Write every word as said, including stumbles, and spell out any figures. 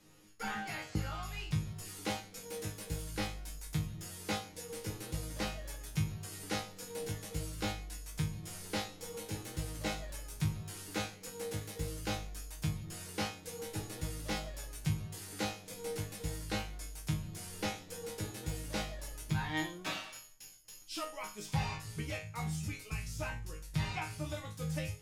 Chubb Rock is hard, but yet I'm sweet like saccharin. Got the lyrics to take